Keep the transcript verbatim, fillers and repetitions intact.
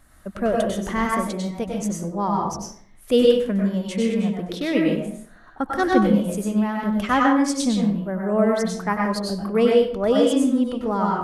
approach the passage in the thickness of the walls, safe from the intrusion of the curious, a company sitting round a cavernous chimney where roars and crackles a great blazing heap of lava.